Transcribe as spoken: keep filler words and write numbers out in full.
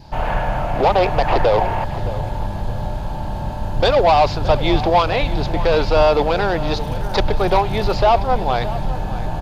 one eight Mexico. Been a while since I've used one eight just because uh, the winter you just typically don't use a south runway.